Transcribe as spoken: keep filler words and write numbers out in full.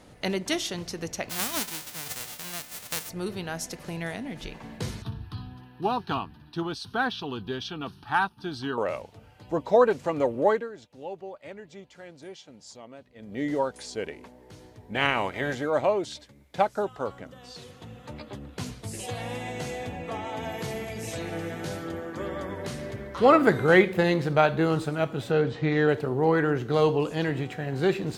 in addition to the technology transition that's moving us to cleaner energy. Welcome to a special edition of Path to Zero, recorded from the Reuters Global Energy Transition Summit in New York City. Now, here's your host, Tucker Perkins. One of the great things about doing some episodes here at the Reuters Global Energy Transition